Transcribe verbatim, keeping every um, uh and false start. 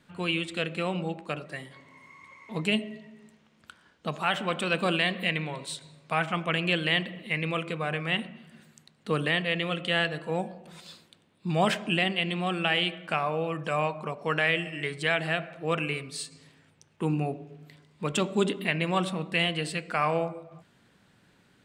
को यूज करके वो मूव करते हैं। ओके, तो फर्स्ट बच्चों देखो लैंड एनिमल्स। फर्स्ट हम पढ़ेंगे लैंड एनिमल के बारे में। तो लैंड एनिमल क्या है देखो, मोस्ट लैंड एनिमल लाइक काऊ, डॉग, क्रोकोडाइल, लिजर्ड है फोर लिम्स टू मूव। बच्चों कुछ एनिमल्स होते हैं जैसे काऊ,